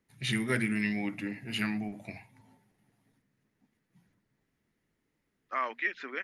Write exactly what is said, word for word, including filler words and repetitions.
J'ai regardé le numéro deux, j'aime beaucoup. Ah, ok, c'est vrai.